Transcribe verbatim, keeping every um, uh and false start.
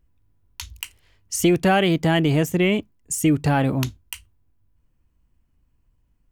Siwtaare hitaande hesre siwtaare on.